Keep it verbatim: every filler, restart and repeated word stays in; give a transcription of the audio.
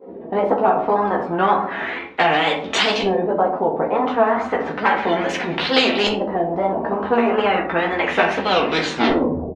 And it's a platform that's not uh, taken over by corporate interests. It's a platform that's completely independent, completely open and accessible.